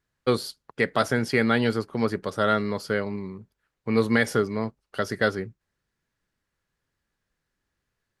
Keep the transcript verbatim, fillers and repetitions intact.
Pues, que pasen cien años es como si pasaran, no sé, un, unos meses, ¿no? Casi, casi.